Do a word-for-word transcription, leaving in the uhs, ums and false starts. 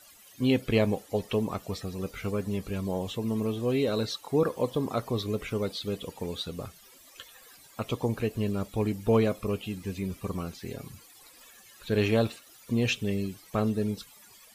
nie priamo o tom, ako sa zlepšovať, nie priamo o osobnom rozvoji, ale skôr o tom, ako zlepšovať svet okolo seba. A to konkrétne na poli boja proti dezinformáciám, ktoré žiaľ v dnešnej pandemickej